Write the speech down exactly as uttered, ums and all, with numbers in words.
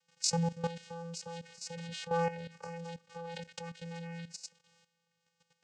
Some of my friends like to say, try and find like product documents.